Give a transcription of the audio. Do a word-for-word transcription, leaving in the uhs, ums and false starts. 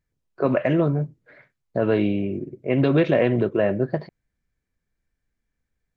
cơ bản luôn á, tại vì em đâu biết là em được làm với khách